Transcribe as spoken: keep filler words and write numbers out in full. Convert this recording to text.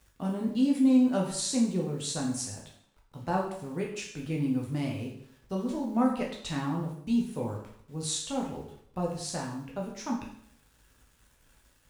On an evening of singular sunset, about the rich beginning of May, the little market town of Beethorpe was startled by the sound of a trumpet.